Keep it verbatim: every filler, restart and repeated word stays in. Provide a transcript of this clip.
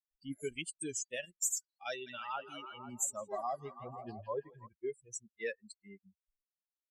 Die Berichte Sterckx, Ainardi und Savary kommen den heutigen Bedürfnissen eher entgegen.